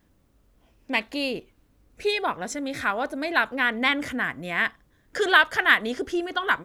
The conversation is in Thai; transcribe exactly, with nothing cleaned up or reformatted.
แม็กกี้พี่บอกแล้วใช่ไหมคะว่าจะไม่รับงานแน่นขนาดเนี้ยคือรับขนาดนี้คือพี่ไม่ต้องรับ